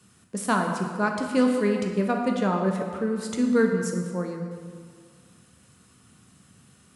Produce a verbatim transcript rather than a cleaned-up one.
Besides, you've got to feel free to give up the job if it proves too burdensome for you.